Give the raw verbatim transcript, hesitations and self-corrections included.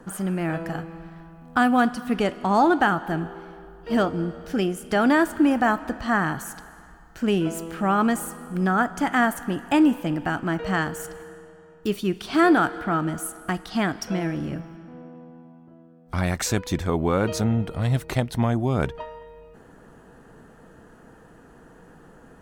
in America. I want to forget all about them. Hilton, please don't ask me about the past. Please promise not to ask me anything about my past. If you cannot promise, I can't marry you. I accepted her words, and I have kept my word.